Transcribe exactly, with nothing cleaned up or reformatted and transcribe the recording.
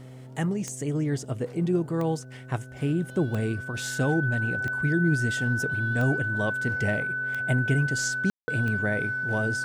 Emily Saliers of the Indigo Girls have paved the way for so many of the queer musicians that we know and love today, and getting to speak to Amy Ray was